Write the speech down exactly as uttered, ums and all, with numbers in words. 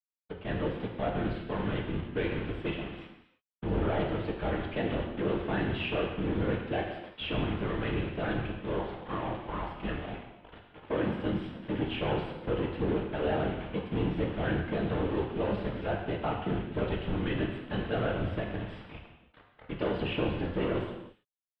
The candlestick patterns for making trading decisions. To the right of the current candle, you will find a short numeric text showing the remaining time to close our fast candle. For instance, if it shows thirty-two eleven, it means the current candle will close exactly after thirty-two minutes and eleven seconds. It also shows details